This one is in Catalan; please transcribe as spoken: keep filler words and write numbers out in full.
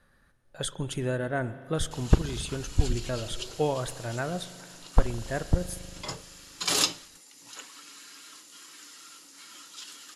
Es consideraran les composicions publicades o estrenades per intèrprets